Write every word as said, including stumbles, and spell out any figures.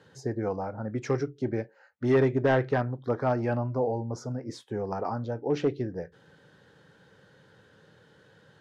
hissediyorlar. Hani bir çocuk gibi bir yere giderken mutlaka yanında olmasını istiyorlar. Ancak o şekilde